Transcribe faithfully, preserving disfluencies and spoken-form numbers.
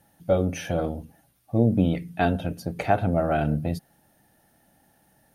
Boat Show, Hobie entered the catamaran business.